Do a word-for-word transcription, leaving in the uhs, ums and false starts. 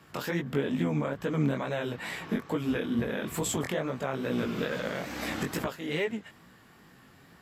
تقريب اليوم تممنا معناها كل الفصول كامله نتاع الاتفاقيه هذه.